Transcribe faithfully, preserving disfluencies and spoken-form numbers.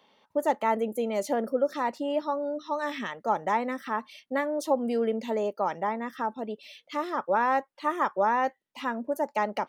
ผู้จัดการจริงๆเนี่ยเชิญคุณลูกค้าที่ห้องห้องอาหารก่อนได้นะคะนั่งชมวิวริมทะเลก่อนได้นะคะพอดีถ้าหากว่าถ้าหากว่าทางผู้จัดการกลับ